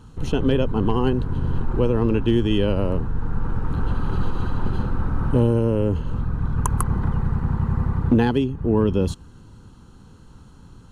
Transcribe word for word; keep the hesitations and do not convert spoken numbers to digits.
percent made up my mind whether I'm going to do the uh, uh, Navi or the